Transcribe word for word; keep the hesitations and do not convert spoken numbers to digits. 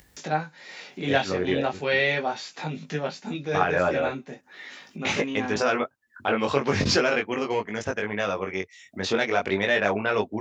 y es la segunda fue bastante, bastante vale, decepcionante. Vale, vale. No tenía... Entonces, a lo mejor por eso la recuerdo como que no está terminada, porque me suena que la primera era una locura.